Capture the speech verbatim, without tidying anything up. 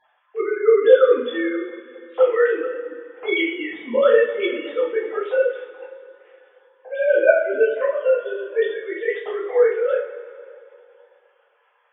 We're going to go down to somewhere in the twenties, minus eighty something percent. And after this process, it basically takes the recording tonight.